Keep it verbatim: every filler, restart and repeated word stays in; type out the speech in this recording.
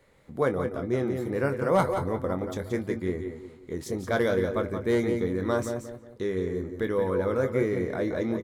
Bueno, bueno también, también generar trabajo, trabajo, ¿no? Para mucha gente que, que se encarga de la parte técnica y demás, eh, pero la verdad que hay, hay